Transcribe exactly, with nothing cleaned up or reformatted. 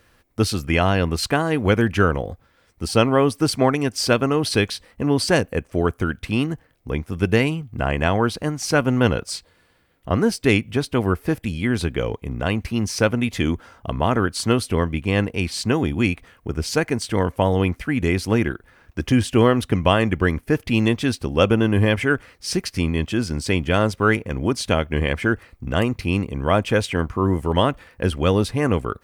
This is the Eye on the Sky Weather Journal. The sun rose this morning at seven oh six and will set at four thirteen. Length of the day, nine hours and seven minutes. On this date, just over fifty years ago, in nineteen seventy-two, a moderate snowstorm began a snowy week, with a second storm following three days later. The two storms combined to bring fifteen inches to Lebanon, New Hampshire, sixteen inches in Saint Johnsbury and Woodstock, New Hampshire, nineteen in Rochester and Peru, Vermont, as well as Hanover.